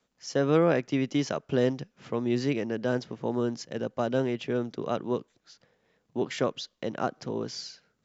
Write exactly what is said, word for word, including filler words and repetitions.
several activities are planned from music and a dance performance at the Padang Atrium to artworks workshops and art tours